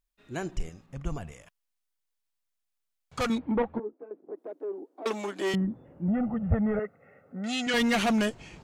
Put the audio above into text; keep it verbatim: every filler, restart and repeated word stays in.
L'antenne hebdomadaire. kon mbokk téléspectateur Al Mouridiyyah ni ngeen ko gisee nii rek ñii ñooy nga xam ne